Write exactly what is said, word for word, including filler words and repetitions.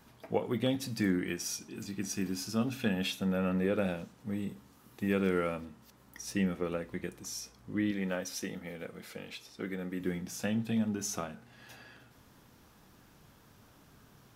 what we're going to do is, as you can see, this is unfinished, and then on the other hand, we the other um, seam of our leg, we get this really nice seam here that we finished. So we're going to be doing the same thing on this side.